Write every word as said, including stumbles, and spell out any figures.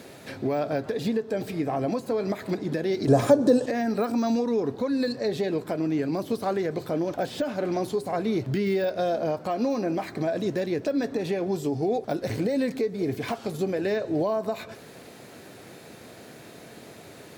وتأجيل التنفيذ على مستوى المحكمة الإدارية إلى حد الآن رغم مرور كل الآجال القانونية المنصوص عليها بالقانون. الشهر المنصوص عليه بقانون المحكمة الإدارية تم تجاوزه. الإخلال الكبير في حق الزملاء واضح.